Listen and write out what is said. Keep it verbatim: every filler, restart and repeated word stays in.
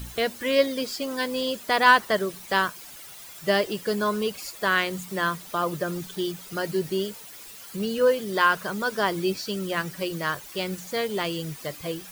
ꯑꯦꯄ꯭ꯔꯤꯜ ꯂꯤꯁꯤꯡ ꯑꯅꯤ ꯇꯔꯥꯇꯔꯨꯛꯇ ꯗ ꯏꯀꯣꯅꯣꯃꯤꯛꯁ ꯇꯥꯏꯝꯁꯅ ꯄꯥꯎꯗꯝꯈꯤ ꯃꯗꯨꯗꯤ ꯃꯤꯑꯣꯏ ꯂꯥꯛꯈ ꯑꯃꯒ ꯂꯤꯁꯤꯡ ꯌꯥꯡꯈꯩꯅ ꯀꯦꯟꯁꯔ ꯂꯥꯏꯌꯦꯡ ꯆꯠꯊꯩ꯫